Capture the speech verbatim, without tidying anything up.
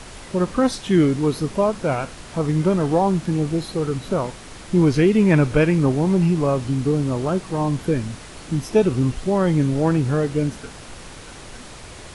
What oppressed Jude was the thought that, having done a wrong thing of this sort himself, he was aiding and abetting the woman he loved in doing a like wrong thing, instead of imploring and warning her against it.